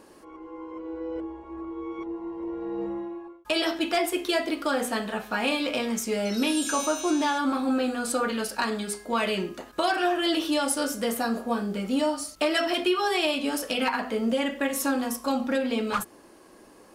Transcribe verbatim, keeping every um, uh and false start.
El Hospital Psiquiátrico de San Rafael en la Ciudad de México fue fundado más o menos sobre los años cuarenta por los religiosos de San Juan de Dios. El objetivo de ellos era atender personas con problemas